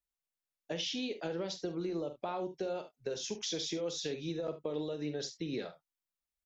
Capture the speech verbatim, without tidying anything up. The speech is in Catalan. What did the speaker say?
Així es va establir la pauta de successió seguida per la dinastia.